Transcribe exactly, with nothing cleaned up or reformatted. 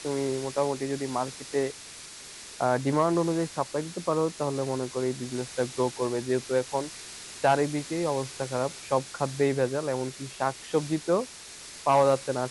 তুমি মোটামুটি যদি মার্কেটে ডিমান্ড অনুযায়ী সাপ্লাই দিতে পারো তাহলে মনে করি বিজনেসটা গ্রো করবে। যেহেতু এখন চারিদিকেই অবস্থা খারাপ, সব খাদ্যেই ভেজাল, এমনকি শাকসবজিতেও পাওয়া যাচ্ছে না।